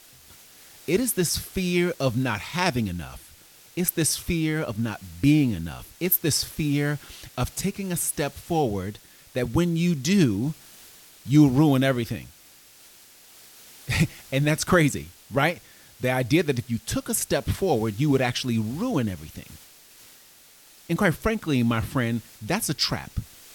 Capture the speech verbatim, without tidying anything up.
It is this fear of not having enough. It's this fear of not being enough. It's this fear of taking a step forward that when you do, you ruin everything. And that's crazy, right? The idea that if you took a step forward, you would actually ruin everything. And quite frankly, my friend, that's a trap.